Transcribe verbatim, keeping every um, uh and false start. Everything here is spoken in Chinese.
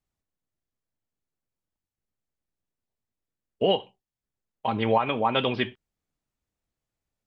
哦，哦，你玩的玩的东西